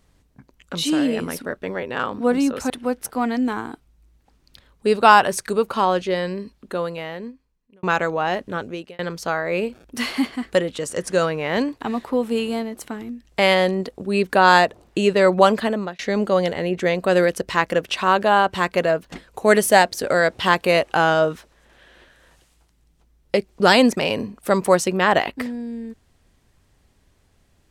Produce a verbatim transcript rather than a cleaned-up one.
I'm Jeez. sorry, I'm like burping right now. What I'm do you so put? Sorry. What's going in that? We've got a scoop of collagen going in, no matter what. Not vegan, I'm sorry. But it just, it's going in. I'm a cool vegan, it's fine. And we've got either one kind of mushroom going in any drink, whether it's a packet of chaga, a packet of cordyceps, or a packet of lion's mane from Four Sigmatic. Mm.